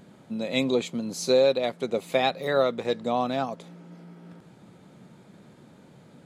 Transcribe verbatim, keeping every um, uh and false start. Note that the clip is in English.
the Englishman said after the fat Arab had gone out.